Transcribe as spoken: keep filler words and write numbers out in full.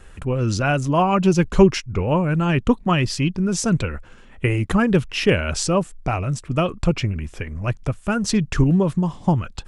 It was as large as a coach door, and I took my seat in the centre, a kind of chair self-balanced without touching anything, like the fancied tomb of Mahomet.